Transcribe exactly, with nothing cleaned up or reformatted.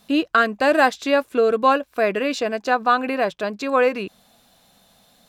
ही आंतरराष्ट्रीय फ्लोरबॉल फेडरेशनाच्या वांगडी राष्ट्रांची वळेरी.